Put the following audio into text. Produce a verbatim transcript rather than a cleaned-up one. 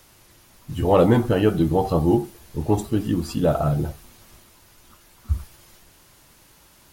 Durant la même période de grands travaux, on construisit aussi la halle.